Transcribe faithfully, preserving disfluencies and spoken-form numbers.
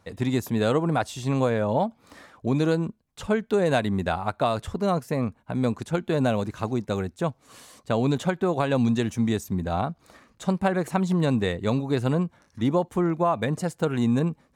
드리겠습니다. 여러분이 맞추시는 거예요. 오늘은 철도의 날입니다. 아까 초등학생 한 명 그 철도의 날 어디 가고 있다고 그랬죠? 자, 오늘 철도 관련 문제를 준비했습니다. 천팔백삼십 년대 영국에서는 리버풀과 맨체스터를 잇는